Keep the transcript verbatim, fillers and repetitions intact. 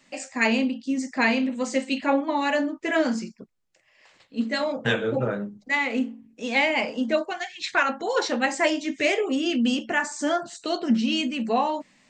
dez quilômetros, quinze quilômetros, você fica uma hora no trânsito. Então, É verdade. né, e- é, então quando a gente fala, poxa, vai sair de Peruíbe, ir para Santos todo dia, ida e de volta.